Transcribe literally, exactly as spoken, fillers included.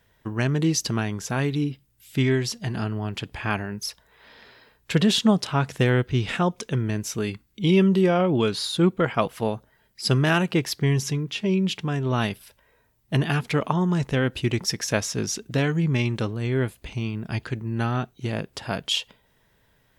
remedies to my anxiety, fears, and unwanted patterns. Traditional talk therapy helped immensely. E M D R was super helpful. Somatic experiencing changed my life. And after all my therapeutic successes, there remained a layer of pain I could not yet touch.